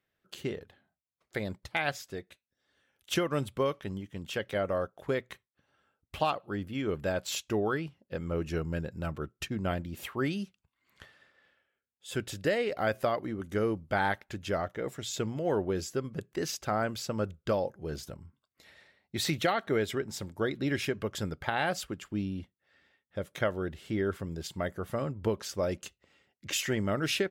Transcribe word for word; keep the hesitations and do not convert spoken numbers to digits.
Kid. Fantastic children's book, and you can check out our quick plot review of that story at Mojo Minute number two ninety-three. So today I thought we would go back to Jocko for some more wisdom, but this time some adult wisdom. You see, Jocko has written some great leadership books in the past, which we have covered here from this microphone. Books like Extreme Ownership